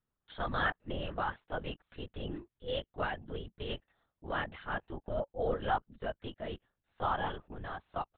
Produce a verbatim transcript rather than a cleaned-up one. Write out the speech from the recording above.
समात्ने वास्तविक फिटिङ एक वा दुई पेग वा धातुको ओर्लक जतिकै सरल हुन सक्छ।